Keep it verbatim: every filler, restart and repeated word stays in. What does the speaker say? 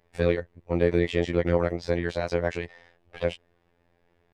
Failure. One day the exchange should be like, no, we're not going to send you your sats. They're actually potential.